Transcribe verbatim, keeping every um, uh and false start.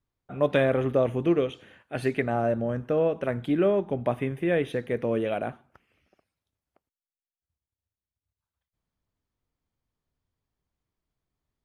no tener resultados futuros. Así que nada, de momento tranquilo, con paciencia y sé que todo llegará.